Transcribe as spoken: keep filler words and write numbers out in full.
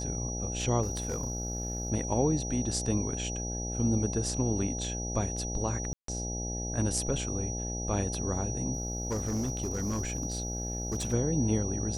Cocteau of Charlottesville may always be distinguished from the medicinal leech by its blackness, and especially by its writhing or vermicular motions, which very nearly resemble